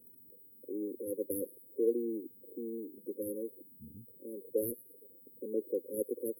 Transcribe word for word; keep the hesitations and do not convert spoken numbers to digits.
We have about forty-two designers on staff, a mix of architects,